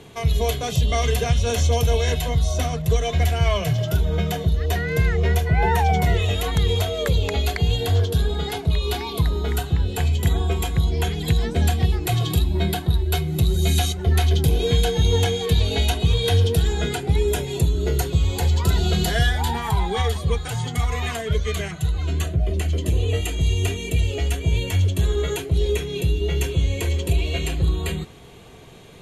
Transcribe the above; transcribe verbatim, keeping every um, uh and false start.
For Tashimauri dancers all the way from South Guadalcanal. And now, where's the Tashimauri now? Look at that.